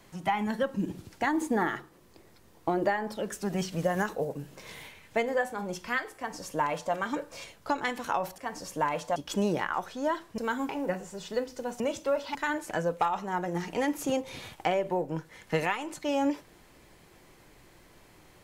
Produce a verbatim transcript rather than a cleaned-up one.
deine Rippen ganz nah. Und dann drückst du dich wieder nach oben. Wenn du das noch nicht kannst, kannst du es leichter machen. Komm einfach auf, kannst du es leichter die Knie auch hier zu machen. Das ist das Schlimmste, was du nicht durchhängen kannst. Also Bauchnabel nach innen ziehen, Ellbogen reindrehen.